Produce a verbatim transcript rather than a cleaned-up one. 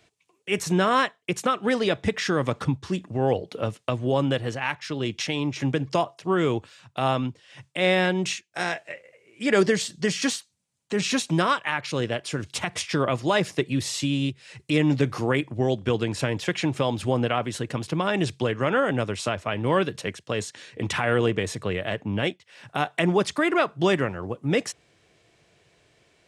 it's not it's not really a picture of a complete world, of of one that has actually changed and been thought through. Um, and uh, you know, there's there's just there's just not actually that sort of texture of life that you see in the great world-building science fiction films. One that obviously comes to mind is Blade Runner, another sci-fi noir that takes place entirely basically at night. Uh, and what's great about Blade Runner, what makes